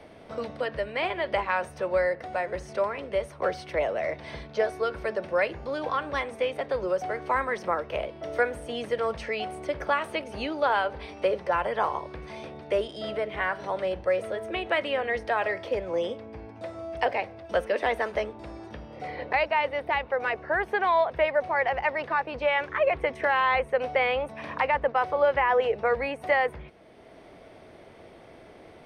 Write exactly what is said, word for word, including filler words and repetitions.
who put the man of the house to work by restoring this horse trailer. Just look for the bright blue on Wednesdays at the Lewisburg Farmers Market. From seasonal treats to classics you love, they've got it all. They even have homemade bracelets made by the owner's daughter, Kinley. Okay, let's go try something. All right, guys, it's time for my personal favorite part of every coffee jam. I get to try some things. I got the Buffalo Valley Baristas